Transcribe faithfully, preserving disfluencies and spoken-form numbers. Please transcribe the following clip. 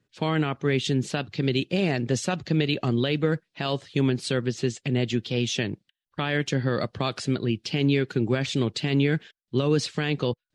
Foreign Operations Subcommittee and the Subcommittee on Labor, Health, Human Services, and Education. Prior to her approximately ten-year congressional tenure, Lois Frankel